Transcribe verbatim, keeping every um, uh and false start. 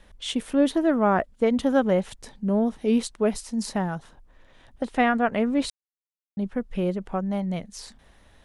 She flew to the right, then to the left, north, east, west, and south, but found on every side prepared upon their nets.